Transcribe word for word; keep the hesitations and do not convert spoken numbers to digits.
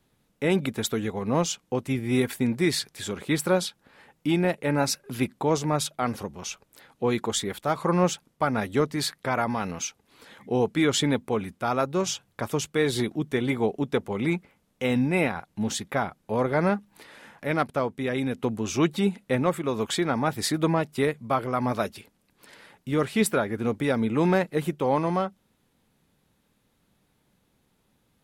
έγκυται στο γεγονός ότι διευθυντής της ορχήστρας είναι ένας δικός μας άνθρωπος, ο εικοσιεπτάχρονος Παναγιώτης Καραμάνος, ο οποίος είναι πολυτάλαντος, καθώς παίζει ούτε λίγο ούτε πολύ εννέα μουσικά όργανα, ένα από τα οποία είναι το μπουζούκι, ενώ φιλοδοξεί να μάθει σύντομα και μπαγλαμαδάκι. Η ορχήστρα για την οποία μιλούμε έχει το όνομα